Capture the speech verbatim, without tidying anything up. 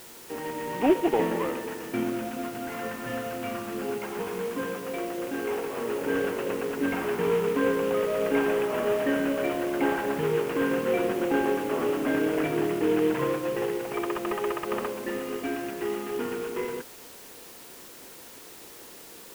どこだこれ。